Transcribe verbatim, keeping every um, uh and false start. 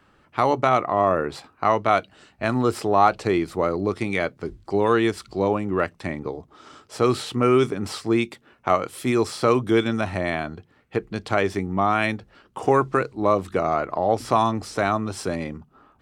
How about ours? How about endless lattes while looking at the glorious glowing rectangle? So smooth and sleek, how it feels so good in the hand, hypnotizing mind, corporate love God, all songs sound the same.